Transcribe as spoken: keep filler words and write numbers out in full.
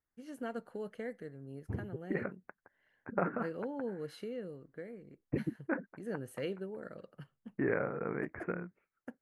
He's just not a cool character to me. It's kind of Yeah. lame. Like, oh, a shield, great. He's gonna save the world. Yeah, that makes sense.